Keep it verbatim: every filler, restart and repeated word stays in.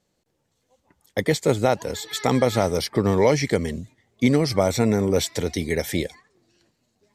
Aquestes dates estan basades cronològicament i no es basen en l'estratigrafia.